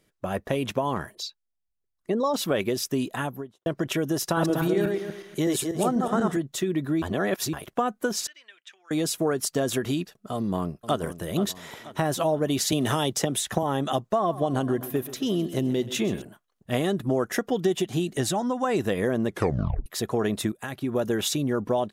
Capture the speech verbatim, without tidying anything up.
by Paige Barnes. In Las Vegas, the average temperature this time of year is one hundred two degrees Fahrenheit, but the city, notorious for its desert heat, among other things, has already seen high temps climb above one hundred fifteen in mid-June. And more triple-digit heat is on the way there in the coming weeks, according to AccuWeather's senior broadcaster